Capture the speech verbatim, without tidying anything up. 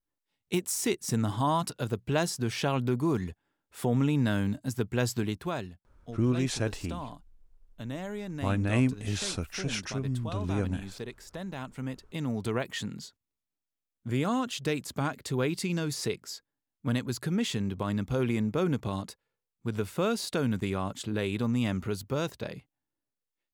It sits in the heart of the Place de Charles de Gaulle, formerly known as the Place de l'Étoile, or Truly Place said of the Star, he, an area named My name after the is Sir Tristram by the twelve de avenues that extend out from it in all directions. The arch dates back to eighteen oh six, when it was commissioned by Napoleon Bonaparte, with the first stone of the arch laid on the Emperor's birthday.